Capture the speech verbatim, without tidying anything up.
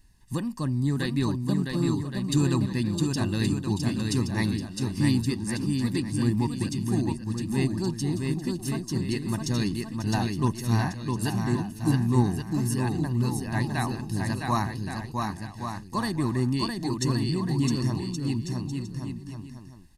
Vẫn còn nhiều đại biểu tâm tư chưa đồng tình chưa trả lời của vị trưởng ngành khi viện dẫn quyết định mười một của chính phủ về cơ chế khuyến khích phát triển điện mặt trời là đột phá dẫn đến bùng nổ dự án năng lượng tái tạo thời gian qua. Có đại biểu đề nghị bộ trưởng nên nhìn thẳng nhìn thẳng nhìn thẳng